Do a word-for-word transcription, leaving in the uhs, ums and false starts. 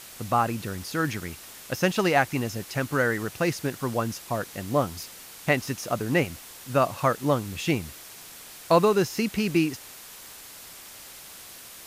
the body during surgery, essentially acting as a temporary replacement for one's heart and lungs, hence its other name, the heart-lung machine. Although the C P B